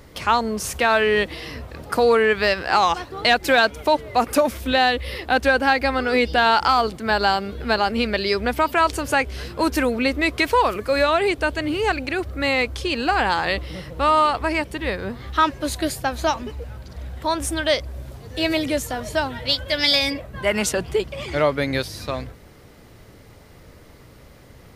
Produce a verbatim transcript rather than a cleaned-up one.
Handskar, korv, ja, jag tror att foppatofflor, jag tror att här kan man nog hitta allt mellan, mellan himmel och jord, men framförallt som sagt otroligt mycket folk, och jag har hittat en hel grupp med killar här. Vad, vad heter du? Hampus Gustafsson. Pontus Nordi. Emil Gustafsson. Victor Melin. Dennis Huttig. Robin Gustafsson.